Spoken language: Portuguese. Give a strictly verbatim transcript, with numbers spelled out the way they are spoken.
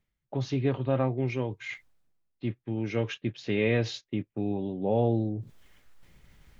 consiga rodar alguns jogos, tipo jogos tipo C S, tipo LOL.